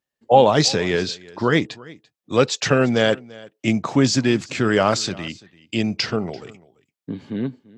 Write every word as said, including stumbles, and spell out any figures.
all I say is, great. Let's turn that inquisitive curiosity internally. Mm-hmm.